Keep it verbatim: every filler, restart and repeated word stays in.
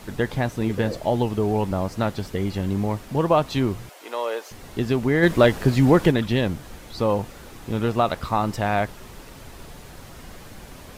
They're canceling events all over the world now. It's not just Asia anymore. What about you? You know, is is it weird? Like, because you work in a gym, so you know there's a lot of contact.